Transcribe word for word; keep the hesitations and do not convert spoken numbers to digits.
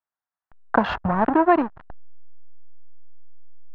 Кошмар, говорит?